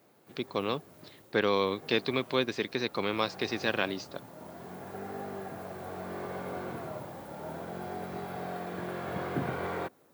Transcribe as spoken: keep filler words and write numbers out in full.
Típico, ¿no? Pero, ¿qué tú me puedes decir que se come más que sí sea realista?